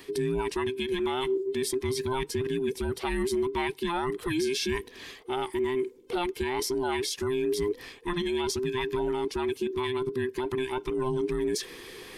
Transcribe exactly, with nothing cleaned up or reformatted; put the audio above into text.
Do you want to try to get him on? Do some physical activity. We throw tires in the backyard, crazy shit. Uh, and then podcasts and live streams and everything else that we got going on, trying to keep Buying Out the Beard Company up and rolling during this